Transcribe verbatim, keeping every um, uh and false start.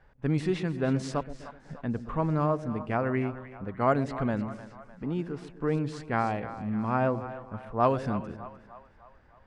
The musicians then supped, and the promenades and the gallery and the gardens commenced, beneath a spring sky, mild and flower-scented.